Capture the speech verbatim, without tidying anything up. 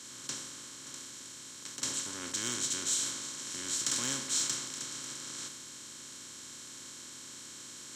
That's what I do is just use the clamps.